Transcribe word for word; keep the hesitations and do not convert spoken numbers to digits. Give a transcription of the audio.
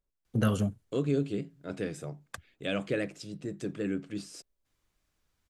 d'argent. Ok, ok, intéressant. Et alors, quelle activité te plaît le plus?